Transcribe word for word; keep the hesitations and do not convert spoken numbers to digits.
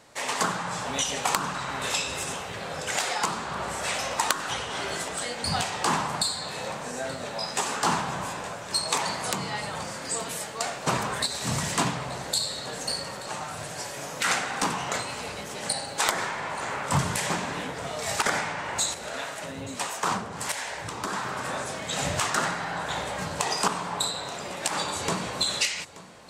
Make it.